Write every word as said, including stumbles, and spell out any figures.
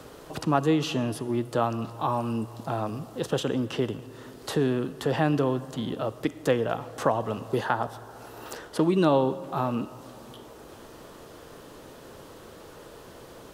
optimizations we've done, on, um, especially in Kylin, to, to handle the uh, big data problem we have. So we know um,